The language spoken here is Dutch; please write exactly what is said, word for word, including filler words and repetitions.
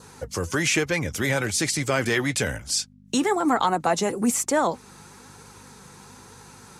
For free shipping and three sixty-five day returns. Even when we're on a budget, we still